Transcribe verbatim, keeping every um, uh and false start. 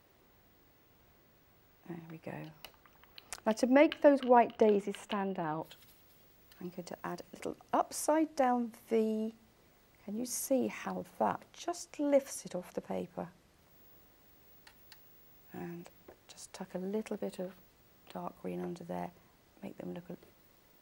There we go. Now to make those white daisies stand out, I'm going to add a little upside down V. Can you see how that just lifts it off the paper? And just tuck a little bit of dark green under there, make them look a